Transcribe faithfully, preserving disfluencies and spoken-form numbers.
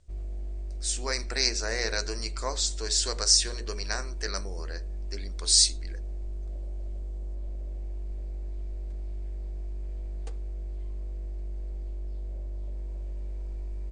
Sua impresa era ad ogni costo e sua passione dominante l'amore dell'impossibile.